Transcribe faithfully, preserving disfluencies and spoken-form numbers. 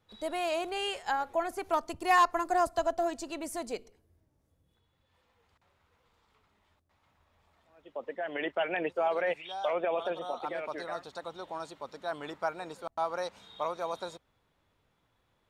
तेबे ए नहीं कौन सी प्रतिक्रिया आपनकर हस्तगत होइछि कि विश्वजीत प्रतिक्रिया मिली पारने निश्चित भाव में परवर्ती अवस्था से प्रतिक्रिया चेष्टा करथिलु कोनोसी प्रतिक्रिया मिली पारने निश्चित भाव में परवर्ती अवस्था